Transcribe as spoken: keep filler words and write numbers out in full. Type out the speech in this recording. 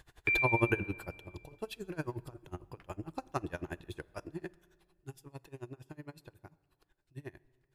通れるかとは今年ぐらい多かったことはなかったんじゃないでしょうかね。夏バテがなさいましたかね。